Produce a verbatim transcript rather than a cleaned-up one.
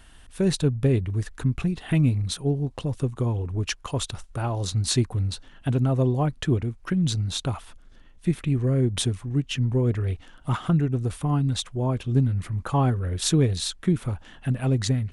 First a bed with complete hangings, all cloth of gold, which cost a thousand sequins, and another like to it of crimson stuff, fifty robes of rich embroidery, a hundred of the finest white linen from Cairo, Suez, Kufa, and Alexandria,